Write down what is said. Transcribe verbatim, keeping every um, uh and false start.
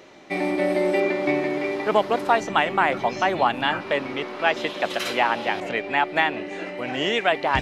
ระบบรถไฟสมัยใหม่ของไต้หวันนั้นเป็นมิตรใกล้ชิดกับจักรยานอย่างสนิทแนบแน่นวันนี้รายการ